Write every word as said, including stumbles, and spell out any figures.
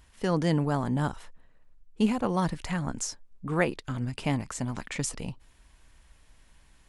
filled in well enough. He had a lot of talents, great on mechanics and electricity.